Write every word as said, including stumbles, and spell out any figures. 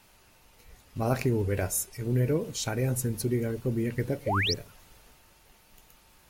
Badakigu, beraz, egunero, sarean zentzurik gabeko bilaketak egitera.